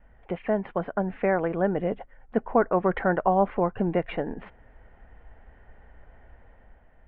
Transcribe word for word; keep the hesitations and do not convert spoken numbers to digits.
defense was unfairly limited, the court overturned all four convictions.